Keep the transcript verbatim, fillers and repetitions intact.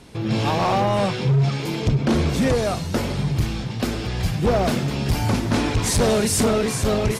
Ah, yeah, yeah. Sorry, sorry, sorry,